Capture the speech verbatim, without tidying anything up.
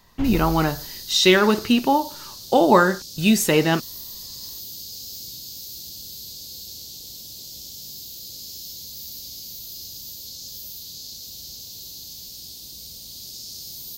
you don't want to share with people, or you say them.